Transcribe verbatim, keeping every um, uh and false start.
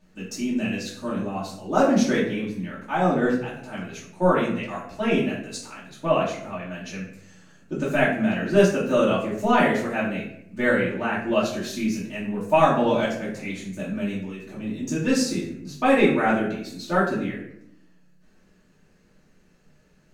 The team that has currently lost eleven straight games, the New York Islanders, at the time of this recording, they are playing at this time as well, I should probably mention. But the fact of the matter is this, the Philadelphia Flyers were having a very lackluster season and were far below expectations that many believe coming into this season, despite a rather decent start to the year.